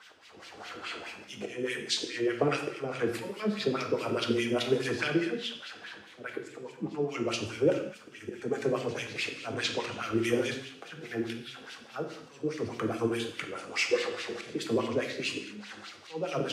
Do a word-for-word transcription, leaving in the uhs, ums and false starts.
Las reformas se van a tomar las medidas necesarias para que esto no vuelva a suceder, evidentemente bajo las responsabilidades a todos nuestros operadores privados. Esto bajo la exigencia.